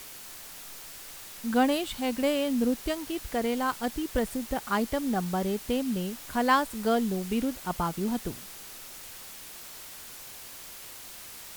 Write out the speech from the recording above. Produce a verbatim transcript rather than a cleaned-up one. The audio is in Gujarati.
ગણેશ હેગડેએ નૃત્યંકિત કરેલા અતિ પ્રસિદ્ધ આઇટમ નંબરે તેમને 'ખલાસ ગર્લ'નું બિરુદ અપાવ્યું હતું.